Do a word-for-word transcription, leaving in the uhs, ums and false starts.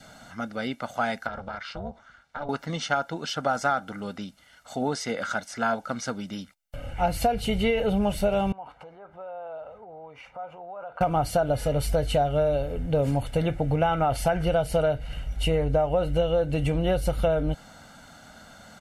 مطبعې پخوا یې کاروبار شو او وطني شاتو ښه بازار درلودی خو اوس یې خرڅلاو کم سوی دی. اصل چې دې زموږ سره مختلف شپږ اووه رقم اصل سره شته چې هغه د مختلفو ګلانو اصل دي را سره چې د هغوی د جملې څخه